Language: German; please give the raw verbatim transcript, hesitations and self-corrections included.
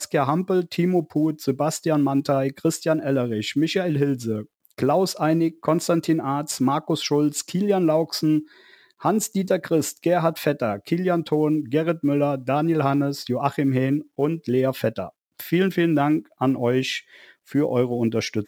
Saskia Hampel, Timo Put, Sebastian Mantei, Christian Ellerich, Michael Hilse, Klaus Einig, Konstantin Arz, Markus Schulz, Kilian Lauksen, Hans-Dieter Christ, Gerhard Vetter, Kilian Thon, Gerrit Müller, Daniel Hannes, Joachim Hehn und Lea Vetter. Vielen, vielen Dank an euch für eure Unterstützung.